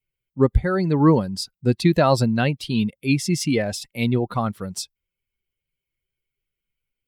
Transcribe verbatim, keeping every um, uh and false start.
Repairing the Ruins, the two thousand nineteen A C C S Annual Conference.